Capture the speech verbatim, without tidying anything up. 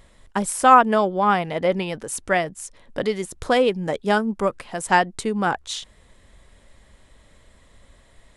I saw no wine at any of the spreads, but it is plain that young Brooke has had too much.